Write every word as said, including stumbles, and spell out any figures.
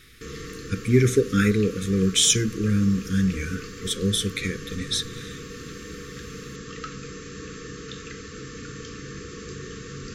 A beautiful idol of Lord Subramanya was also kept in its